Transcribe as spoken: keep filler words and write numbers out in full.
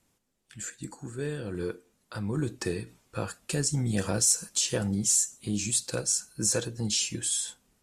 Il fut découvert le à Moletai par Kazimieras Černis et Justas Zalavičius.